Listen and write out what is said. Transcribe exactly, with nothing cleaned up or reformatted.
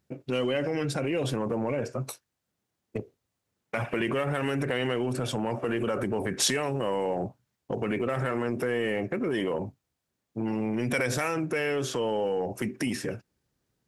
Yo voy a comenzar yo, si no te molesta. Las películas realmente que a mí me gustan son más películas tipo ficción o, o películas realmente, ¿qué te digo? Mm, interesantes o ficticias.